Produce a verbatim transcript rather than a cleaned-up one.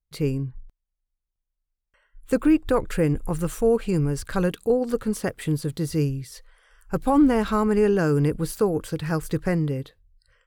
The Greek doctrine of the four humours coloured all the conceptions of disease. Upon their harmony alone it was thought that health depended.